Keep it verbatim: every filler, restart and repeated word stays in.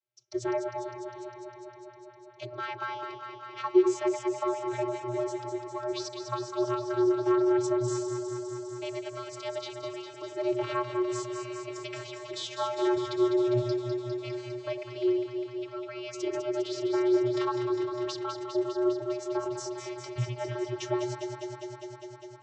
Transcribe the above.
desirable. In my mind, having sex and falling pregnant was the worst possible outcome of that process. Maybe the most damaging belief was that if it happens, it's because you weren't strong enough to avoid it. If, like me, you were raised in a religious environment, how can you respond to these thoughts, depending on how you trust?